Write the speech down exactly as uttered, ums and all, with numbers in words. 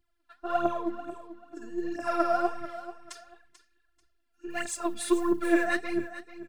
Let's absorb it.